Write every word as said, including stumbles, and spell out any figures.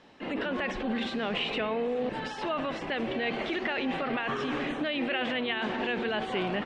Kontakt z publicznością, słowo wstępne, kilka informacji, no i wrażenia rewelacyjne.